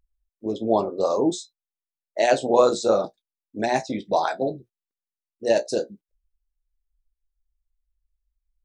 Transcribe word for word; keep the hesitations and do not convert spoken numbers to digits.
was one of those, as was uh, Matthew's Bible, that uh,